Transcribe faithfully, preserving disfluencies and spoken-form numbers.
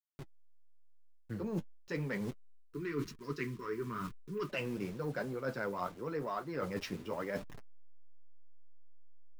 咁、嗯、證明咁你要攞證據噶嘛？咁個定年都好緊要啦，就係話如果你話呢樣嘢存在嘅，